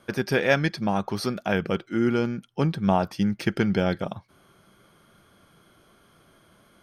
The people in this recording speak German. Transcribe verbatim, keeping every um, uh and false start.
Arbeitete er mit Markus und Albert Oehlen und Martin Kippenberger.